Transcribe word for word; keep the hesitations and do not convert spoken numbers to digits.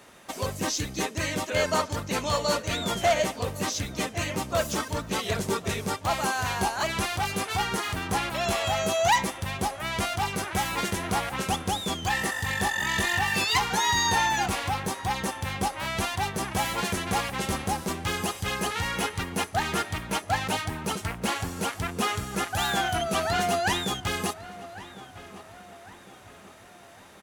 Хлопці шибкі дим, треба бути молодим. Гей, хлопці шибкі дим, хочу бути як Вадим. Опа!